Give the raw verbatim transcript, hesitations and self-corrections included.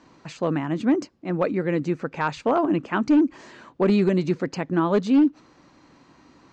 cash flow management and what you're going to do for cash flow and accounting. What are you going to do for technology?